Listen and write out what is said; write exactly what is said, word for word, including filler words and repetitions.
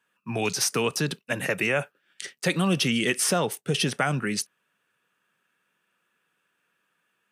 more distorted and heavier. Technology itself pushes boundaries.